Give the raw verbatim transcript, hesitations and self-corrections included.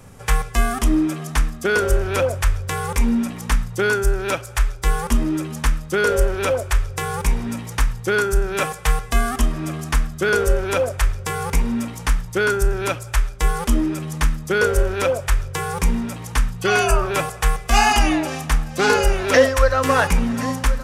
Hey, what am I?